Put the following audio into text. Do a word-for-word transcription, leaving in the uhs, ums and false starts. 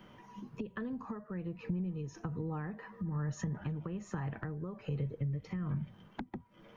The unincorporated communities of Lark, Morrison, and Wayside are located in the town.